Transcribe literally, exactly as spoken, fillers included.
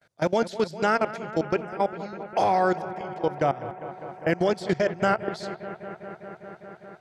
I once was not a people, but now you are the people of God. And once you had not received